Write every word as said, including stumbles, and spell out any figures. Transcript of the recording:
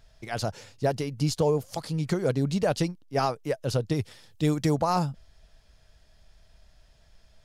Altså, ja, de, de står jo fucking i kø, og det er jo de der ting, jeg, jeg, altså, det, det, er jo, det er jo bare...